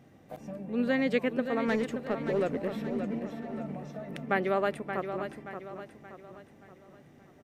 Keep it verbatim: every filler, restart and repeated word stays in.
Bunun üzerine ceketle falan bence çok tatlı olabilir. Bence vallahi çok tatlı.